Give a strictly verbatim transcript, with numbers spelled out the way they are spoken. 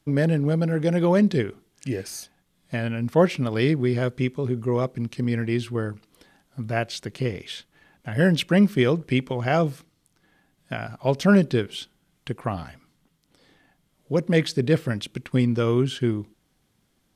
men and women are going to go into. Yes. And unfortunately, we have people who grow up in communities where that's the case. Now, here in Springfield, people have uh, alternatives to crime. What makes the difference between those who